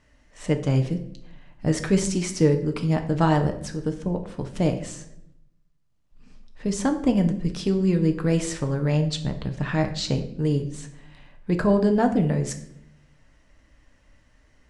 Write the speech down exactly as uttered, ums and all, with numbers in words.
said David, as Christie stood looking at the violets with a thoughtful face. For something in the peculiarly graceful arrangement of the heart-shaped leaves recalled another nosegay